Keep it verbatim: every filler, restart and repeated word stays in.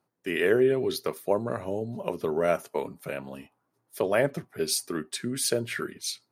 The area was the former home of the Rathbone family, philanthropists through two centuries.